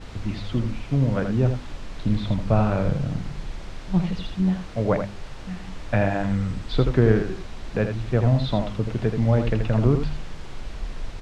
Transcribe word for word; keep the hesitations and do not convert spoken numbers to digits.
des solutions, on va dire, qui ne sont pas... Euh... ancestral. Ouais. ouais. Euh, sauf que la différence entre peut-être moi et quelqu'un d'autre,